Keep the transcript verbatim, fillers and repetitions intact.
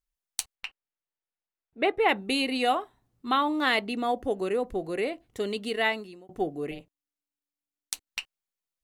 Bepe abiriyo ma ong'adi ma opogore opogore to nigi rangi mopogore.